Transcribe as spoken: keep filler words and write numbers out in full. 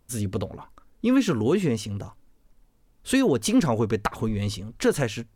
自己不懂了，因为是螺旋形的，所以我经常会被打回原形，这才是